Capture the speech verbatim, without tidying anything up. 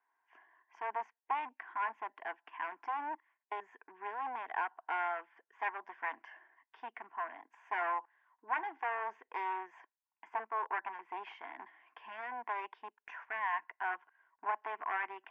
So this big concept of counting is really made up of several different key components. So one of those is simple organization. Can they keep track of what they've already